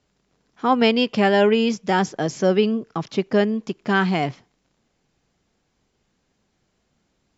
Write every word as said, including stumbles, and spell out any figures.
how many calories does a serving of Chicken Tikka have